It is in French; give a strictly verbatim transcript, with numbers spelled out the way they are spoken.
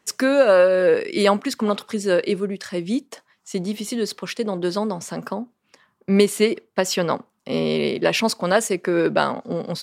Parce que, euh, et en plus, comme l'entreprise évolue très vite, c'est difficile de se projeter dans deux ans, dans cinq ans, mais c'est passionnant. Et la chance qu'on a, c'est que ben, on,